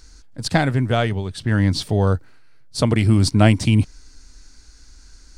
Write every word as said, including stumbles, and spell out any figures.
It's kind of invaluable experience for somebody who is nineteen